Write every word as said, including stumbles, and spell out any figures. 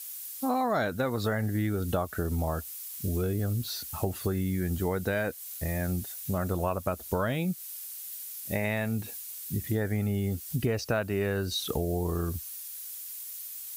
All right, that was our interview with Doctor Mark Williams. Hopefully you enjoyed that and learned a lot about the brain. And if you have any guest ideas or